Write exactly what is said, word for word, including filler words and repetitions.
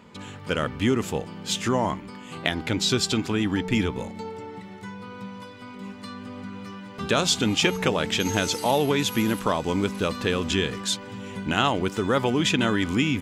that are beautiful, strong, and consistently repeatable. Dust and chip collection has always been a problem with dovetail jigs. Now, with the revolutionary Lee